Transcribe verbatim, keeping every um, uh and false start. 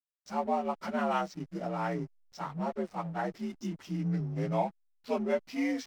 ทราบว่าลัคนาราศีคืออะไรสามารถไปฟังได้ที่ อี พี หนึ่งเลยเนาะส่วนเว็บที่